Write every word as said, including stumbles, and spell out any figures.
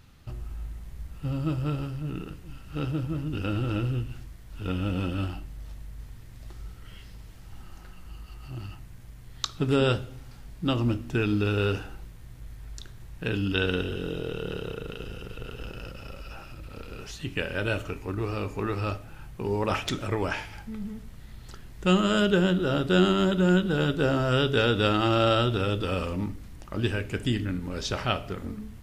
هذا نغمة ال ال سيكا عراقي يقولوها يقولوها وراحة الأرواح. دا دا دا دا دا دا دا دا دا عليها كثير من المواشحات.